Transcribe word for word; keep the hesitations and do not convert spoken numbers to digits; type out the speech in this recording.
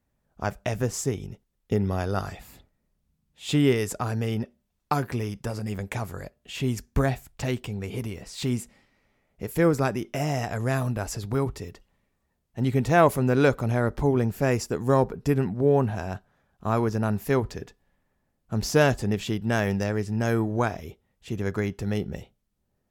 I've ever seen in my life. She is, I mean, ugly doesn't even cover it. She's breathtakingly hideous. She's, it feels like the air around us has wilted. And you can tell from the look on her appalling face that Rob didn't warn her I was an unfiltered. I'm certain if she'd known, there is no way she'd have agreed to meet me.